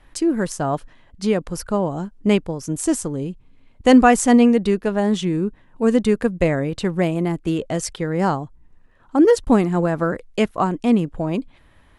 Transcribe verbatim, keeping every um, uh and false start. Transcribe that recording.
to herself Giaposcoa, Naples, and Sicily, than by sending the Duke of Anjou or the Duke of Berry to reign at the Escurial. On this point, however, if on any point,